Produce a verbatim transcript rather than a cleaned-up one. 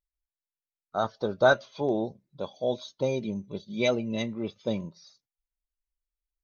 After that fool, the whole stadium was yelling angry things.